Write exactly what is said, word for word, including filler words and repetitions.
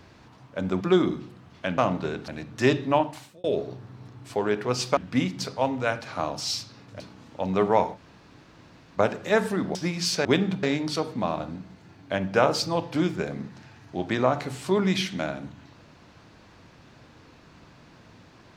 And the blew and thundered, and it did not fall, for it was beat on that house and on the rock. But everyone these wind sayings of mine, and does not do them, will be like a foolish man